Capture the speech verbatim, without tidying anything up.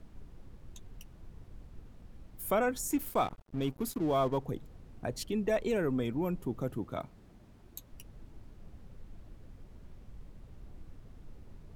Farar siffa mai kusurwa bakwai a cikin da'irar mai ruwan toka-toka.